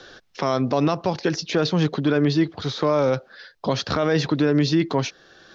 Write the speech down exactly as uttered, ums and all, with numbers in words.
Enfin, dans n'importe quelle situation, j'écoute de la musique, pour que ce soit euh, quand je travaille, j'écoute de la musique, quand je